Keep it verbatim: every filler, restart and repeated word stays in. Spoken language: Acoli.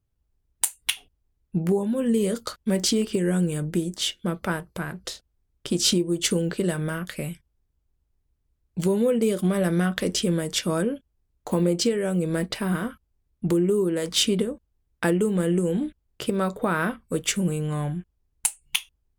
Bwome olik matye ki rangi abic mapatpat kicibo cung ki lamake. Bwome olik ma lamake tye macol, kome tye rangi matar, blue lacido, alum alum ki makwar ocung i ngom.